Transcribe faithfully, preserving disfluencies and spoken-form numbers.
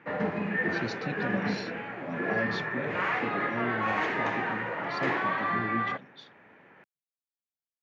This is tetanus are widespread in the oil and gas tropical and subtropical regions.